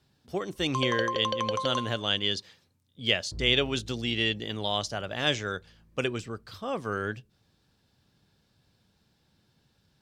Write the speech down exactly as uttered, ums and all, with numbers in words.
Important thing here, and, and what's not in the headline is, yes, data was deleted and lost out of Azure, but it was recovered